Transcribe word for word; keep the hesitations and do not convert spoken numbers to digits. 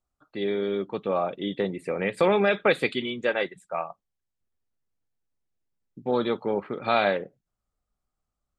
っていうことは言いたいんですよね。それもやっぱり責任じゃないですか。暴力をふ、はい。